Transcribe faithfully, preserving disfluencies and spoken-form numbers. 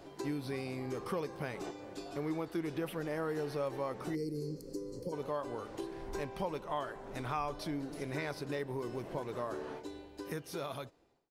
using acrylic paint. And we went through the different areas of uh, creating public artworks and public art and how to enhance the neighborhood with public art. It's uh,